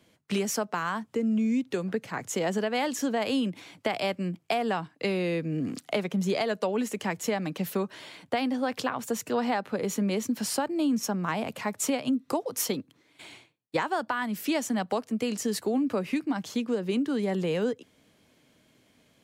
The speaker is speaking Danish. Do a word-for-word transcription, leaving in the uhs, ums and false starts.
bliver så bare den nye dumpekarakter. Altså der vil altid være en, der er den aller, øh, hvad kan man sige, aller dårligste karakter, man kan få. Der er en, der hedder Claus, der skriver her på sms'en, for sådan en som mig er karakter en god ting. Jeg har været barn i firserne og brugt en del tid i skolen på at hygge mig og kigge ud af vinduet. Jeg lavede